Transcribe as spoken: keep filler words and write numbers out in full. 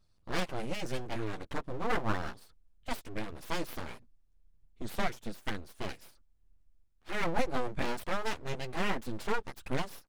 Likely he's in behind a couple more walls, just to be on the safe side. He searched his friend's face. How are we going past all that many guards and trumpets, Chris?